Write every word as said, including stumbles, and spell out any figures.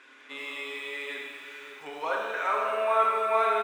هو الأول